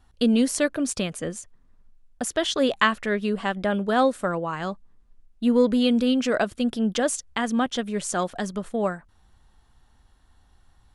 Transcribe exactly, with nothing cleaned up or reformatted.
In new circumstances, especially after you have done well for a while, you will be in danger of thinking just as much of yourself as before.